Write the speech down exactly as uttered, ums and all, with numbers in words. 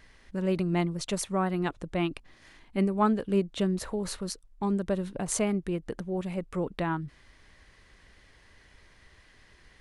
The leading man was just riding up the bank, and the one that led Jim's horse was on the bit of a sand bed that the water had brought down.